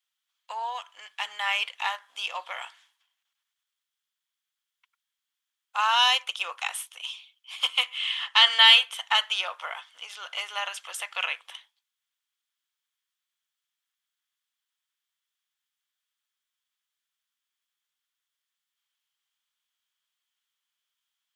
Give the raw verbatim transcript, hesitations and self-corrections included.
o A Night at the Opera. Ay, te equivocaste. A Night at the Opera es, es la respuesta correcta.